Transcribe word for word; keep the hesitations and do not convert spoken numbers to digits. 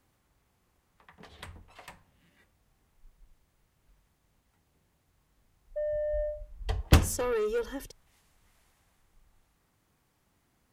Sorry, you'll have to...